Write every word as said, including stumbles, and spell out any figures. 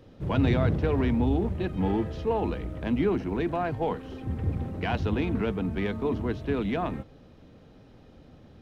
When the artillery moved, it moved slowly, and usually by horse. Gasoline-driven vehicles were still young.